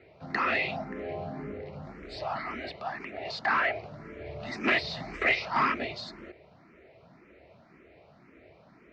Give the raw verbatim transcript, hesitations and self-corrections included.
dying. Sauron is biding his time. He's massing fresh armies.